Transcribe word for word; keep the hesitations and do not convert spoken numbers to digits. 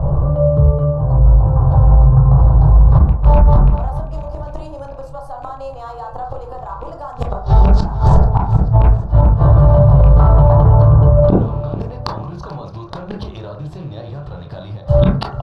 मुख्यमंत्री हेमंत बिस्वा शर्मा ने न्याय यात्रा को लेकर राहुल गांधी पर कांग्रेस ने कांग्रेस को मजबूत करने के इरादे से न्याय यात्रा निकाली है।